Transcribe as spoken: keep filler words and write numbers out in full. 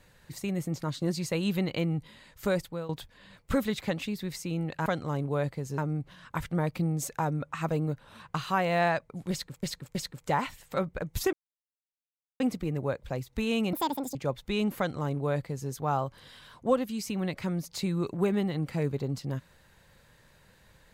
We've seen this internationally, as you say, even in first world privileged countries. We've seen uh, frontline workers, um, African Americans, um, having a higher risk of risk of risk of death for uh, simply to be in the workplace, being in service industry jobs, being frontline workers as well. What have you seen when it comes to women and COVID internationally?